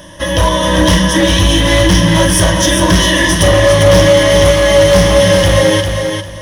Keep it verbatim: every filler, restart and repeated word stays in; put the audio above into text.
Dreaming of such a winter's day.